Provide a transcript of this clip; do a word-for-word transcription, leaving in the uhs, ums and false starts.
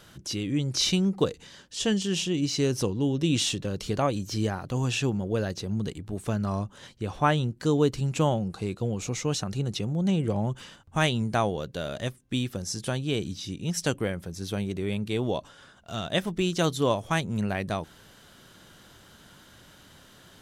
捷运轻轨，甚至是一些走路历史的铁道遗迹啊，都会是我们未来节目的一部分哦。也欢迎各位听众可以跟我说说想听的节目内容，欢迎到我的 F B 粉丝专页以及 Instagram 粉丝专页留言给我。呃 ，F B 叫做欢迎来到。